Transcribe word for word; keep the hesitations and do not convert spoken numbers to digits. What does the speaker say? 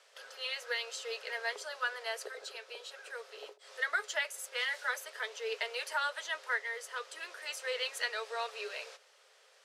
continued his winning streak and eventually won the NASCAR Championship Trophy. The number of tracks expanded across the country, and new television partners helped to increase ratings and overall viewing.